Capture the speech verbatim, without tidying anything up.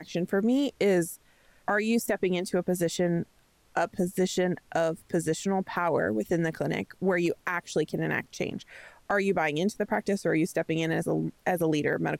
action for me is, are you stepping into a position, a position of positional power within the clinic where you actually can enact change? Are you buying into the practice, or are you stepping in as a as a leader, medical